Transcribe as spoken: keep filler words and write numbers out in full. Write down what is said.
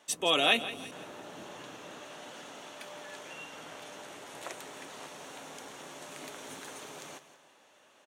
Spot, eh?